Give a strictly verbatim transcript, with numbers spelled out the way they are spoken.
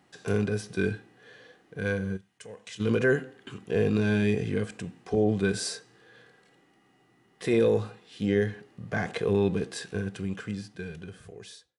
and that's the uh, torque limiter, and uh, you have to pull this tail here back a little bit uh, to increase the, the force.